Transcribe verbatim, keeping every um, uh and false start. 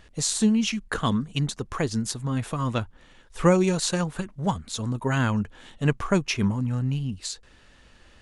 As soon as you come into the presence of my father, throw yourself at once on the ground and approach him on your knees.